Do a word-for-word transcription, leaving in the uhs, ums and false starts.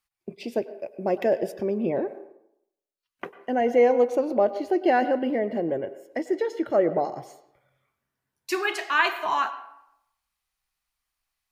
she's like, Micah is coming here? And Isaiah looks at his watch. She's like, yeah, he'll be here in ten minutes. I suggest you call your boss. To which I thought,